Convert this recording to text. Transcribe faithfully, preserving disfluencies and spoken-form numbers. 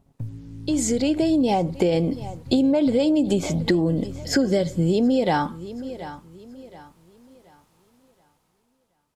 Izri d ayen iɛeddan, imal d ayen i d-iteddun, tudert d imira.